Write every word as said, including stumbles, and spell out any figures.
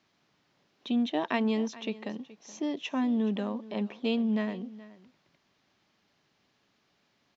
Ginger Onions Chicken Szechuan Noodle and Plain Naan